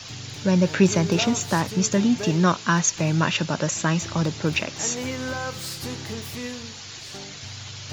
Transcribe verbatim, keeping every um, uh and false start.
When the presentation started, Mister Lee did not ask very much about the science or the projects.